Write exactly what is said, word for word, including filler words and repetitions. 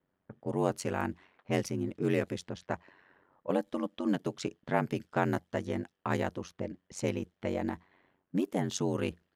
Markku Ruotsilään Helsingin yliopistosta. Olet tullut tunnetuksi Trumpin kannattajien ajatusten selittäjänä. Miten suuri